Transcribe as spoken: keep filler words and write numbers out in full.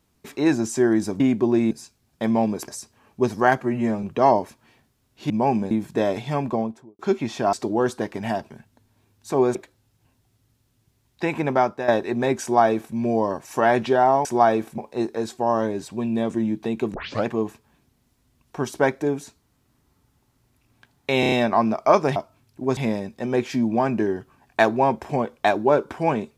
is a series of he believes and moments. With rapper Young Dolph, he moment that him going to a cookie shop is the worst that can happen. So it's thinking about that, it makes life more fragile. Life, as far as whenever you think of type of perspectives. And on the other hand, with him, it makes you wonder at one point, at what point